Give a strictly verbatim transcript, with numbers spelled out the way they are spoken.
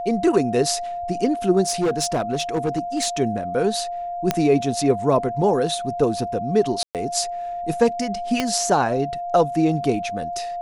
In doing this, the influence he had established over the eastern members, with the agency of Robert Morris with those of the Middle States, affected his side of the engagement.